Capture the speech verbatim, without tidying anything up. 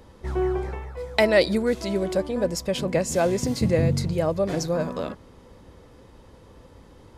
And uh, you were you were talking about the special guest, so I listened to the to the album as well.